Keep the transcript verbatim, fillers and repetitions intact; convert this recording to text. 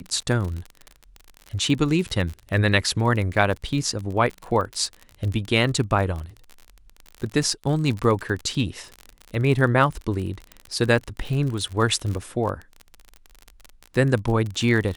stone. And she believed him, and the next morning got a piece of white quartz and began to bite on it. But this only broke her teeth and made her mouth bleed, so that the pain was worse than before. Then the boy jeered at